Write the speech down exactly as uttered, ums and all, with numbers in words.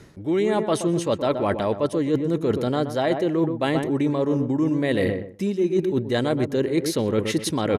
गुळयां स्वताक वाटावपाचो यत्न करतना जायते लोक बांयत उडी मारून बुडून मेले, ती लेगीत उद्याना भितर एक संरक्षीत स्मारक.